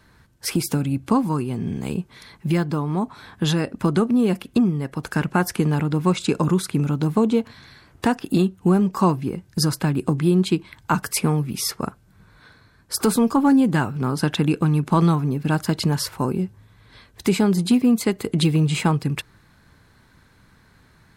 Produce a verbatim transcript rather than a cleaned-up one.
Z historii powojennej wiadomo, że podobnie jak inne podkarpackie narodowości o ruskim rodowodzie, tak i Łemkowie zostali objęci akcją Wisła. Stosunkowo niedawno zaczęli oni ponownie wracać na swoje. W tysiąc dziewięćset dziewięćdziesiątym